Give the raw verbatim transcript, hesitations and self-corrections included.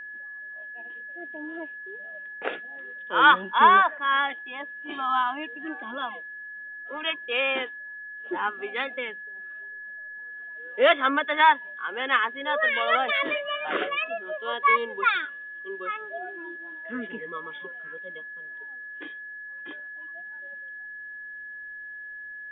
Ah, ah, kah test ni bawa, awet pun kalah. Ure test, sab result test. Eh, hammat ajar. Ame na asina tu bawa. Dosto tu in bus, in bus. Kau kis mama shop kau tu dah pun.